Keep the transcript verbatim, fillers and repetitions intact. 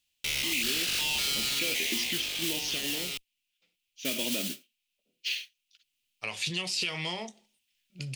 Mais en tout cas, est-ce que financièrement, c'est abordable? Alors financièrement,